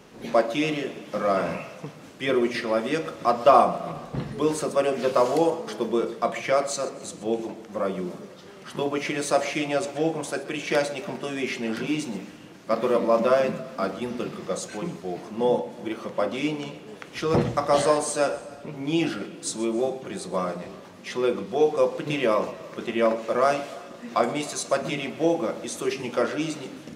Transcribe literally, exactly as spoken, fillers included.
Потери рая. Первый человек, Адам, был сотворен для того, чтобы общаться с Богом в раю, чтобы через общение с Богом стать причастником той вечной жизни, которой обладает один только Господь Бог. Но в грехопадении человек оказался ниже своего призвания. Человек Бога потерял, потерял рай, а вместе с потерей Бога, источника жизни,